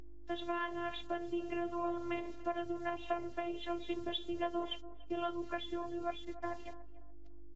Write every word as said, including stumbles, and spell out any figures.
Es va anar expandint gradualment per a donar serveis als investigadors i l'educació universitària.